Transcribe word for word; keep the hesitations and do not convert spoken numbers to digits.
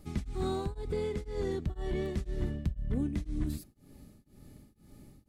ආදර බර උණුස්